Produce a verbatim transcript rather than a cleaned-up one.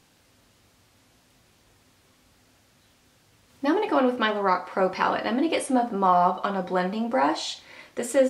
Now I'm going to go in with my Lorac Pro palette. I'm going to get some of Mauve on a blending brush. This is